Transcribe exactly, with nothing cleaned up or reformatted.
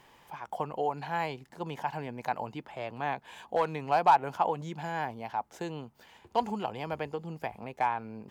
ฝากคนโอนให้ก็มีค่าธรรมเนียมในการโอนที่แพงมากโอนหนึ่งร้อยบาทโดนค่าโอนยี่สิบห้าอย่างเงี้ยครับซึ่งต้นทุนเหล่านี้มันเป็นต้นทุนแฝงในการ